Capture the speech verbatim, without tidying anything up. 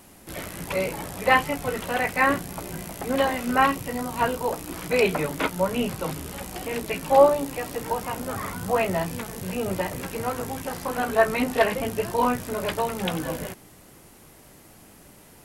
Eh, gracias por estar acá y una vez más tenemos algo bello, bonito, gente joven que hace cosas buenas, lindas y que no le gusta solamente a la gente joven sino que a todo el mundo.